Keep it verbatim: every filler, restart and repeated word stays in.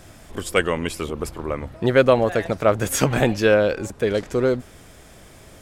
Oprócz tego myślę, że bez problemu. Nie wiadomo tak naprawdę, co będzie z tej lektury.